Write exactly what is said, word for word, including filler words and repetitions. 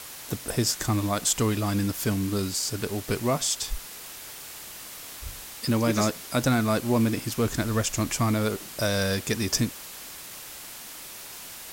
the, his kind of like storyline in the film was a little bit rushed. In a way, like, I don't know, like one minute he's working at the restaurant trying to uh, get the attention.